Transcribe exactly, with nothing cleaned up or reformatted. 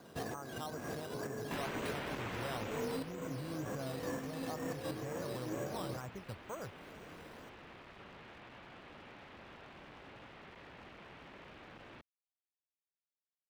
on college campuses across the country as well. Newton Hughes uh, went up to Ontario where won, I think, the first